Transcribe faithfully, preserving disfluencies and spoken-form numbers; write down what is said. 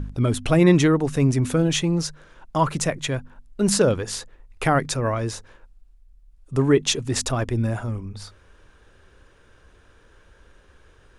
The most plain and durable things in furnishings, architecture, and service characterize the rich of this type in their homes.